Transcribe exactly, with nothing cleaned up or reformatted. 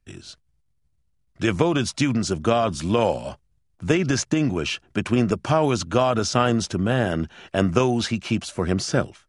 Devoted students of God's law, they distinguish between the powers God assigns to man and those he keeps for himself.